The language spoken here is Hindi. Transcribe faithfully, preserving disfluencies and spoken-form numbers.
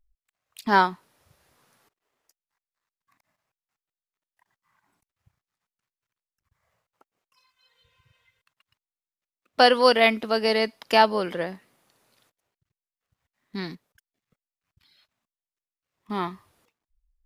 हाँ। पर वो रेंट वगैरह क्या बोल रहा है? हम्म। हाँ।